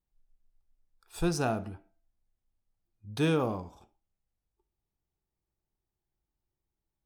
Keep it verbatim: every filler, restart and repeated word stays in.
Faisable. Dehors.